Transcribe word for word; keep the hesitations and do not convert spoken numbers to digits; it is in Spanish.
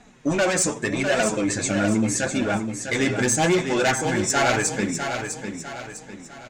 Una vez obtenida la autorización administrativa, el empresario podrá comenzar a despedir.